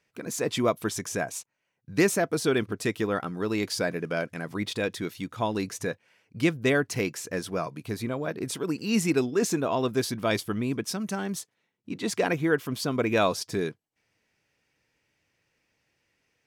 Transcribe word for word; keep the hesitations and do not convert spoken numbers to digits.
going to set you up for success. This episode in particular, I'm really excited about, and I've reached out to a few colleagues to give their takes as well, because you know what? It's really easy to listen to all of this advice from me, but sometimes you just got to hear it from somebody else to